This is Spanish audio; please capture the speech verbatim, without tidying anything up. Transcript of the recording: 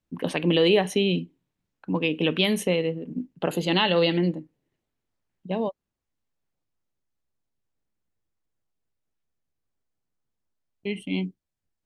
O sea, que me lo diga así, como que, que lo piense desde- profesional, obviamente. Ya vos. Sí, sí.